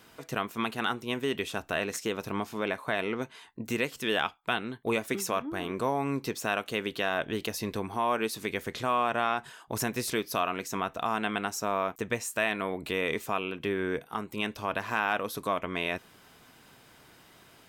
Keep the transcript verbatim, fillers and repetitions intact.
till dem, för man kan antingen videochatta eller skriva till dem, man får välja själv direkt via appen, och jag fick mm. svar på en gång, typ så här, okej, okay, vilka, vilka symptom har du, så fick jag förklara, och sen till slut sa de liksom att ah, nej men alltså det bästa är nog ifall du antingen tar det här, och så gav de mig ett